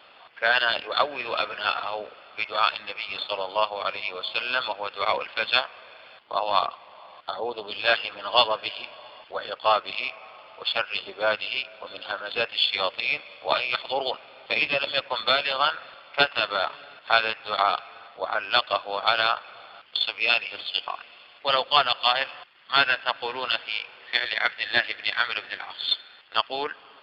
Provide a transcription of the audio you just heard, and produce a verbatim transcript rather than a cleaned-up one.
كان يعود أبناءه بدعاء النبي صلى الله عليه وسلم، وهو دعاء الفزع، وهو أعوذ بالله من غضبه وعقابه وشر عباده ومن همزات الشياطين وأن يحضرون. فإذا لم يكن بالغا كتب هذا الدعاء وعلقه على صبيانه الصغار. ولو قال قائل: ماذا تقولون في فعل عبد الله بن عمرو بن العاص؟ نقول: